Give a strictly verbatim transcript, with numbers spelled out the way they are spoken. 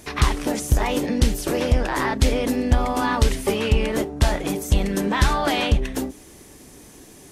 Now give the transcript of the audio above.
At first sight and it's real, I didn't know I would feel it, but it's in my way.